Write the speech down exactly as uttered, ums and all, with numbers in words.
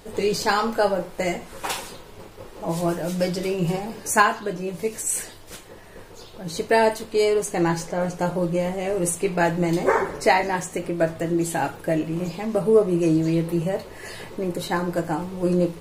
तो ये शाम का वक्त है और अब बज रही हैं सात बजे फिक्स। और शिप्रा आ चुकी है और उसका नाश्ता वाश्ता हो गया है। और उसके बाद मैंने चाय नाश्ते के बर्तन भी साफ कर लिए हैं। बहू अभी गई हुई है पीहर, नहीं तो शाम का काम वही